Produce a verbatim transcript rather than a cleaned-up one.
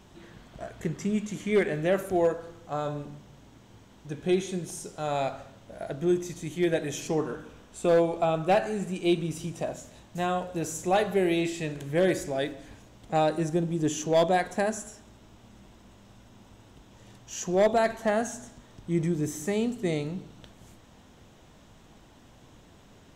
uh, continue to hear it, and therefore um, the patient's uh, ability to hear that is shorter. So um, that is the A B C test. Now the slight variation, very slight, uh, is going to be the Schwalbach test. Schwalbach test, you do the same thing.